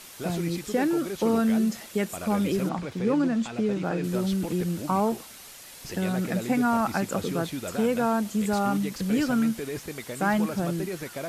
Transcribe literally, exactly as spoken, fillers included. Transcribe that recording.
bei Mädchen. Und jetzt kommen eben auch die Jungen ins Spiel, weil die Jungen eben auch ähm, Empfänger als auch Überträger dieser Viren sein können.